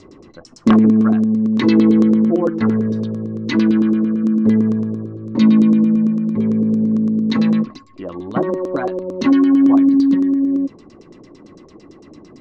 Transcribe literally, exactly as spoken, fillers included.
Second breath. Four times. The eleventh breath.